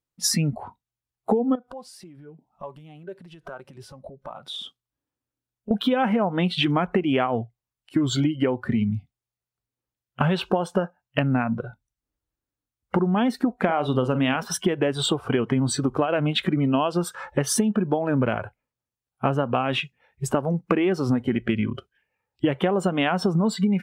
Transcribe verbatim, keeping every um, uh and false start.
cinco. Como é possível alguém ainda acreditar que eles são culpados? O que há realmente de material que os ligue ao crime? A resposta é nada. Por mais que o caso das ameaças que Edésio sofreu tenham sido claramente criminosas, é sempre bom lembrar. As Abaji estavam presas naquele período, e aquelas ameaças não significam